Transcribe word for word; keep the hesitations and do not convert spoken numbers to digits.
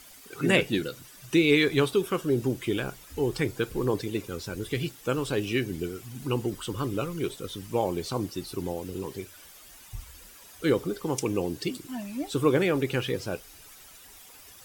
Nej, ljudet. Det är, jag stod framför min bokhylla och tänkte på någonting liknande så här. Nu ska jag hitta någon så här jul, någon bok som handlar om just det, alltså vanlig samtidsroman eller någonting. Och jag kunde inte komma på någonting. Nej. Så frågan är om det kanske är så här,